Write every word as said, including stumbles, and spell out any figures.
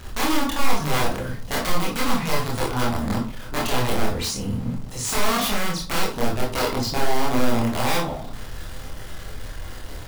And I'm told, however, that on the inner half of the armament, which I have ever seen, the sun shines brightly, but there is no light at all.